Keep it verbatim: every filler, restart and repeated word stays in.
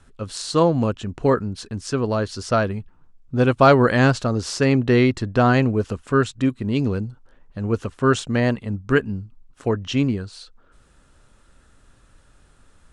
of so much importance in civilized society that if I were asked on the same day to dine with the first Duke in England and with the first man in Britain for genius,